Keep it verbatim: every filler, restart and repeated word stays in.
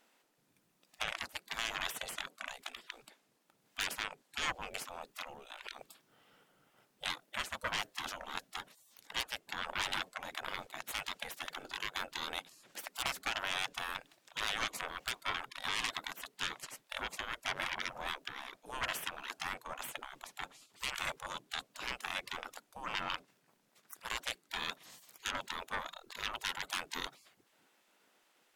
Äänestikö Heinolassaissa joukkoliikennehanke? Vai se on kaupunkisuunnittelullinen hanke? Ja jos joku väittää sulle, että Rätikkä on vain joukkoliikennehanke, että sen takia sitä ei kannata rakentaa, niin pistä kariskarvia eteen, lähde juoksemaan takaan ja ainakaan katso taakse. Sitten juoksemaan kävelemään lujempaa ja huuda semmoinen tankoida sinua, koska häntä ei puhu totta, häntä ei kannata kuunnella. Rätikkää halutaan rakentaa